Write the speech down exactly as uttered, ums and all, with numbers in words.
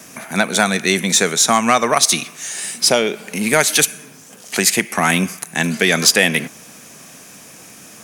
and that was only the evening service, so I'm rather rusty. So you guys just please keep praying and be understanding.